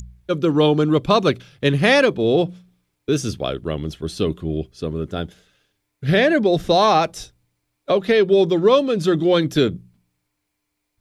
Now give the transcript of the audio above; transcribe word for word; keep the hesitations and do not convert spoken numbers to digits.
of the Roman Republic. And Hannibal, this is why Romans were so cool some of the time. Hannibal thought, okay, well, the Romans are going to